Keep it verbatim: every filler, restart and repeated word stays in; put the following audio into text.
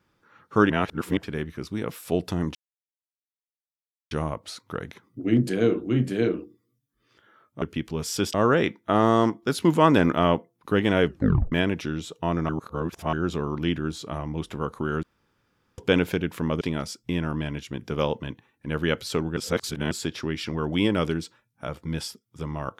hurting out here for me today because we have full-time jobs, Greg. We do. We do. Other people assist. All right. Um, let's move on then. Uh, Greg and I have managers on and off for five years or leaders uh, most of our careers. Benefited from others us in our management development. In every episode, we're going to discuss a situation where we and others have missed the mark.